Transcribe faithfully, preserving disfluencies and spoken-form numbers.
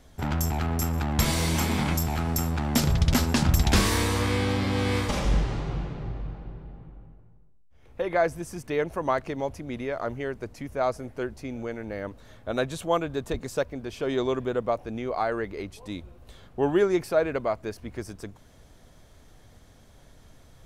Hey guys, this is Dan from I K Multimedia. I'm here at the two thousand thirteen Winter NAMM, and I just wanted to take a second to show you a little bit about the new iRig H D. We're really excited about this because it's a